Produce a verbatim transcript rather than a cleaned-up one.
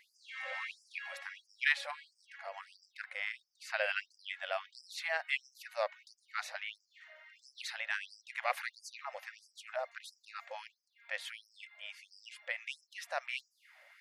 Luego está el Congreso, acabamos de comentar que sale de la, de la audiencia, el ciento va a salir, salir adelante, que va a fracasar la moción de censura presentada por P S O E y Ciudadanos, pendientes también